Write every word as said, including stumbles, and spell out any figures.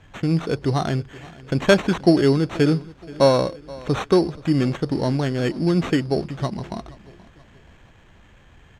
synes, at du har en fantastisk god evne til at forstå de mennesker, du omringer af, uanset hvor de kommer fra.